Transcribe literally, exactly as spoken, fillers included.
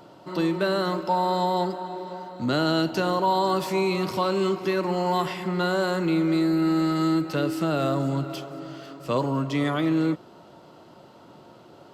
طباقا ما ترى في خلق الرحمن من تفاوت فارجع